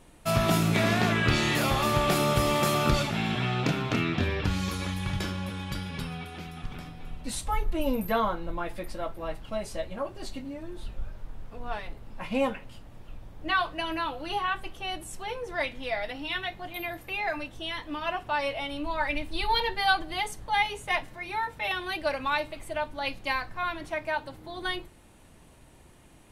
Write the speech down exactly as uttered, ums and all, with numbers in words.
Despite being done, the My Fix It Up Life playset, you know what this could use? What? A hammock. No, no, no. We have the kids' swings right here. The hammock would interfere and we can't modify it anymore. And if you want to build this play set for your family, go to my fix it up life dot com and check out the full-length